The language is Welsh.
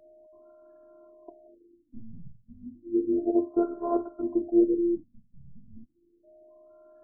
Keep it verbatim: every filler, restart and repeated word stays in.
Bydd y gynhad yn digwydd yn